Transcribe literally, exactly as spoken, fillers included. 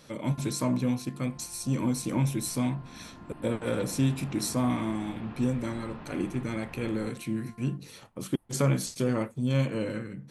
Euh, on se sent bien aussi quand si on, si on se sent, euh, si tu te sens bien dans la localité dans laquelle euh, tu vis, parce que ça ne sert à rien. euh,